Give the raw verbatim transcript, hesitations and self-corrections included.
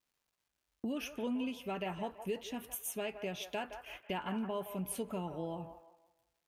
Ursprünglich war der Hauptwirtschaftszweig der Stadt der Anbau von Zuckerrohr.